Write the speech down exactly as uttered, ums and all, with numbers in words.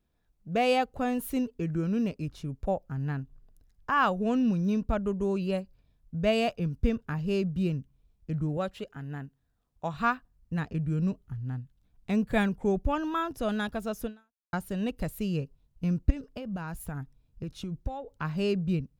bɛyɛ kwansin aduonu na ekyirpɔ anan a wɔn mu nyimpa dodow yɛ bɛyɛ mpem ahaebien eduowɔtwe anan ɔha na aduonu anan. Nkran kuropɔn Mountain na kasa so na ase ne kɛse yɛ mpem ebaasa ekyirpɔ ahaebien